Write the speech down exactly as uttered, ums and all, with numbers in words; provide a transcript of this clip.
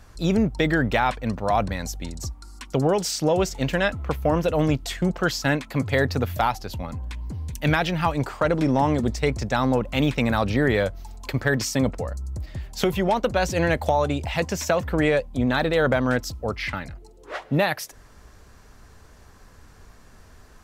Even bigger gap in broadband speeds. The world's slowest internet performs at only two percent compared to the fastest one. Imagine how incredibly long it would take to download anything in Algeria compared to Singapore. So if you want the best internet quality, head to South Korea, United Arab Emirates, or China. Next,